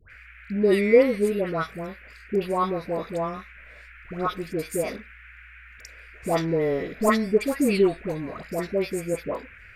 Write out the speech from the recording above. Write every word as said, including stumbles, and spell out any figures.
Me lever le matin et voir mon comptoir rempli de sel. Ça me, ça me, des fois c'est lourd pour moi, ça me pèse les épaules.